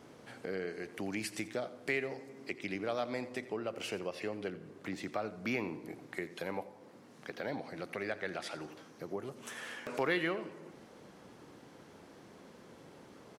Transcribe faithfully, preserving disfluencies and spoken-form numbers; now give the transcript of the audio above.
eh, turística, pero equilibradamente con la preservación del principal bien que tenemos, que tenemos en la actualidad, que es la salud, ¿de acuerdo? Por ello,